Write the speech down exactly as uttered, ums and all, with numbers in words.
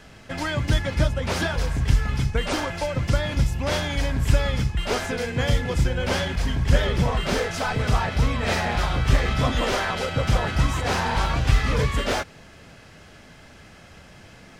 Real nigga cause they jealous. They do it for the fame, explain, insane. What's in the name, what's in the name, P K. Punk bitch, how you like me now? Can't fuck around with the funky style. Get it together.